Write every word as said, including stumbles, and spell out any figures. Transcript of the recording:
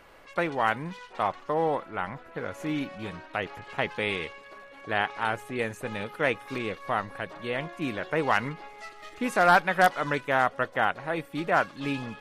ไต้หวันตอบโต้หลังเพโลซีเยือนไต้เปและอาเซียนเสนอไกล่เกลี่ยความขัดแย้งจีนและไต้หวันที่สหรัฐนะครับอเมริกาประกาศให้ฝีดาษลิง